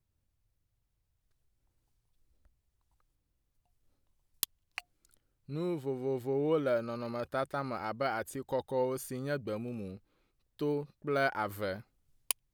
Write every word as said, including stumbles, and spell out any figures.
Nu vovovowo le nɔnɔmetata me abe ati kɔkɔwo si nye gbemumu, to kple ave.